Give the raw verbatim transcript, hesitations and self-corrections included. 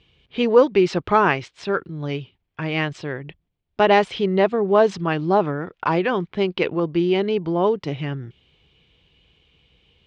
"He will be surprised, certainly," I answered. "But as he never was my lover, I don't think it will be any blow to him."